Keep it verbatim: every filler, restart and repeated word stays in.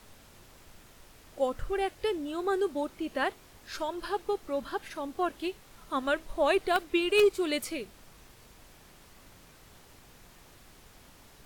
কঠোর একটা নিয়মানুবর্তিতার সম্ভাব্য প্রভাব সম্পর্কে আমার ভয়টা বেড়েই চলেছে।